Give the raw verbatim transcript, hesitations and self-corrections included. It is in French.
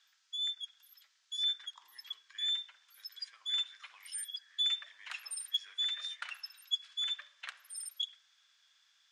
Cette communauté reste fermée aux étrangers et méfiante vis-à-vis des Sunnis.